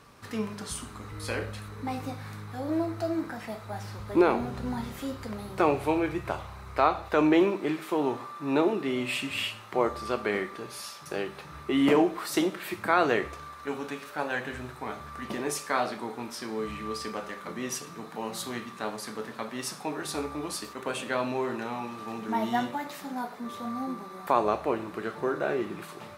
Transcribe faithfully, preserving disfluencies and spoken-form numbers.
Tem muito açúcar, certo? Mas eu não tomo café com açúcar, não. Eu não tomo refri também. Então, vamos evitar, tá? Também ele falou, não deixe portas abertas, certo? E eu sempre ficar alerta. Eu vou ter que ficar alerta junto com ela. Porque nesse caso, igual aconteceu hoje, de você bater a cabeça, eu posso evitar você bater a cabeça conversando com você. Eu posso chegar, amor, não, vamos dormir. Mas não pode falar com o sonâmbulo. Falar pode, não pode acordar ele, ele falou.